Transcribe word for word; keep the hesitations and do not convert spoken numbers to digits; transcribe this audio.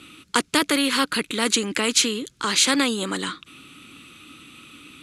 आत्ता तरी हा खटला जिंकायची आशा नाहीये मला.